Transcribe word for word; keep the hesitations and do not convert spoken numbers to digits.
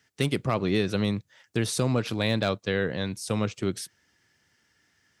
think it probably is. I mean, there's so much land out there and so much to explore.